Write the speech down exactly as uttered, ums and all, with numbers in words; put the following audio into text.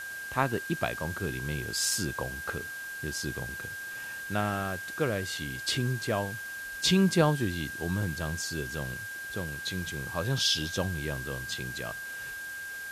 它的一百公克里面有四公克，有四公克。那过来是青椒，青椒就是我们很常吃的这种这种青椒，好像时钟一样这种青椒。